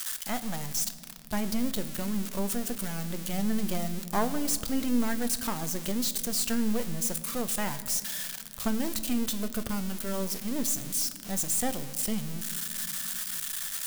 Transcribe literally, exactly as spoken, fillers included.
At last, by dint of going over the ground again and again, always pleading Margaret's cause against the stern witness of cruel facts, Clement came to look upon the girl's innocence as a settled thing.